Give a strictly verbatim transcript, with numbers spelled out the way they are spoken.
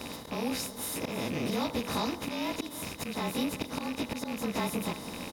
erst äh, ja, bekannt werden, zum Teil sind es bekannte Personen, zum Teil sind es